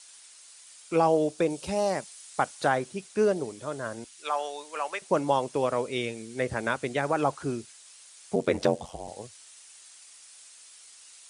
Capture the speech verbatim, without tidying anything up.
เราเป็นแค่ปัจจัยที่เกื้อหนุนเท่านั้นเราเราไม่ควรมองตัวเราเองในฐานะเป็นญาติว่าเราคือผู้เป็นเจ้าของ